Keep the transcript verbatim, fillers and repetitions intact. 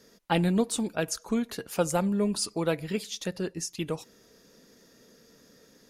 Eine Nutzung als Kult-, Versammlungs- oder Gerichtsstätte ist jedoch